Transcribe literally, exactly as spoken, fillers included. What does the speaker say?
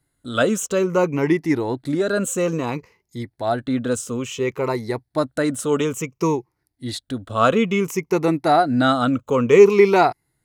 Life ಸ್ಟೈಲ್ದಾಗ್ ನಡೀತಿರೋ clearance ಸೇಲ್ನ್ಯಾಗ್ ಈ party dress ಶೇಕಡ ಎಪ್ಪತ್ತೈದ್ ಸೋಡಿಲ್ ಸಿಕ್ತು. ಇಷ್ಟ್ ಭಾರೀ ಡೀಲ್ ಸಿಗ್ತದಂತ ನಾ ಅನ್ಕೊಂಡೇ ಇರ್ಲಿಲ್ಲಾ.